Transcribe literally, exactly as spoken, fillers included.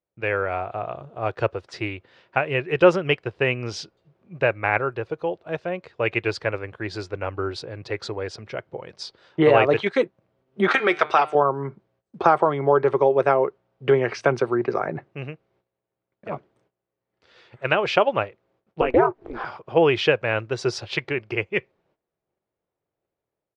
their uh, uh, uh, cup of tea. It, it doesn't make the things that matter difficult, I think. Like, it just kind of increases the numbers and takes away some checkpoints. Yeah, like, like the, you could you could make the platform platforming more difficult without doing extensive redesign. Mm-hmm. Yeah. And that was Shovel Knight. Like, yeah. Holy shit, man, this is such a good game.